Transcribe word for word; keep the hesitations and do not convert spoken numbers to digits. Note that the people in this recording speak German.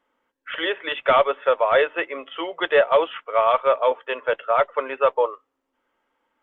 Schließlich gab es Verweise im Zuge der Aussprache auf den Vertrag von Lissabon.